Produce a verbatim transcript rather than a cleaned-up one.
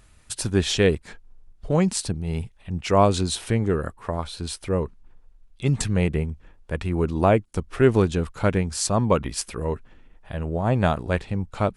to the sheikh, points to me, and draws his finger across his throat, intimating that he would like the privilege of cutting somebody's throat, and why not let him cut